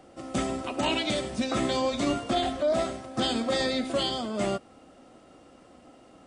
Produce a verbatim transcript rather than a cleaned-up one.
I wanna get to know you better than where you're from.